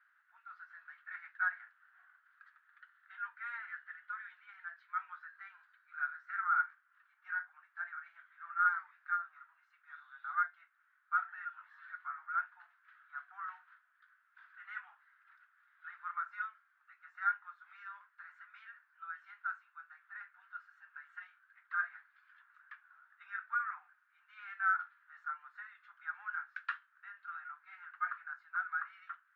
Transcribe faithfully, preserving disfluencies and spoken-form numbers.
punto sesenta y tres hectáreas, en lo que es el territorio indígena Chimango-Setén y la reserva y tierra comunitaria Origen Pilón-Laja, ubicado en el municipio de Rurrenabaque, parte del municipio de Palo Blanco y Apolo. Tenemos la información de que se han consumido trece mil novecientos cincuenta y tres punto sesenta y seis hectáreas. En el pueblo indígena de San José de Uchupiamonas, dentro de lo que es el Parque Nacional Madidi,